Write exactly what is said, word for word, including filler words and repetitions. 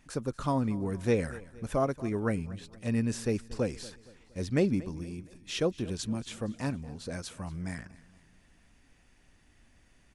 of the colony were there, methodically arranged and in a safe place, as may be believed, sheltered as much from animals as from man.